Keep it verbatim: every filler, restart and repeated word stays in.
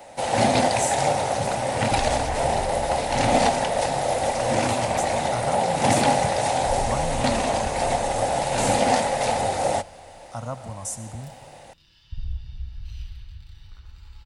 الرب نصيبي.